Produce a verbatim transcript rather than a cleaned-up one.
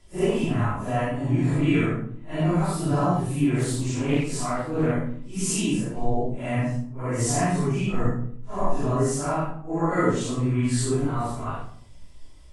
Think him out, then, a new career, and perhaps to dull the fears which make his heart wither, he seized a pole, and, where the sands were deeper, propped the ballista or urged from the Greeks with an outcry.